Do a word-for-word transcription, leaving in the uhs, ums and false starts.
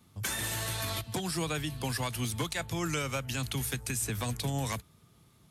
Bonjour David, bonjour à tous. Bocapol va bientôt fêter ses vingt ans.